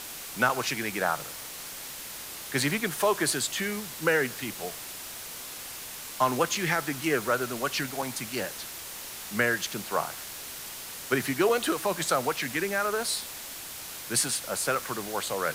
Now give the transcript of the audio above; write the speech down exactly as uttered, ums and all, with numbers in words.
not what you're gonna get out of it. Because if you can focus as two married people on what you have to give rather than what you're going to get, marriage can thrive. But if you go into it focused on what you're getting out of this, this is a setup for divorce already.